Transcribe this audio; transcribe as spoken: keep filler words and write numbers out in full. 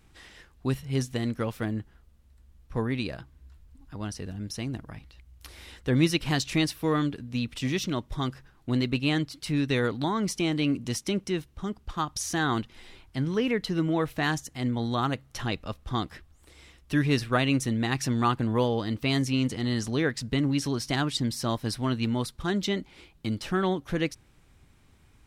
with his then-girlfriend Poridia. I want to say that I'm saying that right. Their music has transformed the traditional punk when they began to their long-standing distinctive punk pop sound and later to the more fast and melodic type of punk. Through his writings in Maxim Rock and Roll and fanzines and in his lyrics, Ben Weasel established himself as one of the most pungent internal critics